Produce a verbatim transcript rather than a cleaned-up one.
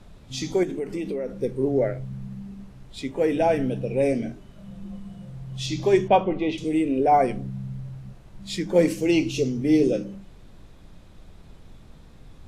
Shikoj të përditurat të tepruara, shikoj lajme të rreme, shikoj papërgjegjshmërinë në lajm, shikoj frikë që mbillet.